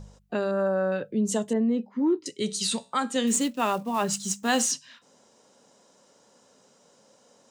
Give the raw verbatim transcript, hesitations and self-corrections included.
euh, une certaine écoute et qui sont intéressés par rapport à ce qui se passe